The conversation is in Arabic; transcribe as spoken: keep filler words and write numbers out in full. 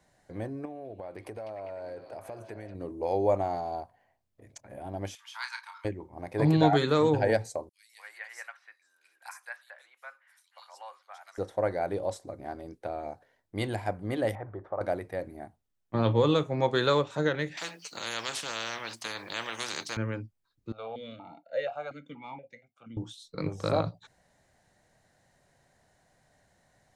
منه، وبعد كده اتقفلت منه، اللي هو انا انا مش مش عايز اكمله، انا كده كده هم عارف ايه اللي بيلاقوا هيحصل، وهي هي نفس الاحداث تقريبا. فخلاص بقى انا مش عايز اتفرج عليه اصلا. يعني انت مين اللي حب مين اللي هيحب يتفرج عليه تاني يعني؟ انا بقول لك هما بيلاقوا الحاجة نجحت يا باشا، اعمل تاني، اعمل جزء تاني منه. اللي هو اي حاجة تاكل معاهم تجيب فلوس انت. بالظبط.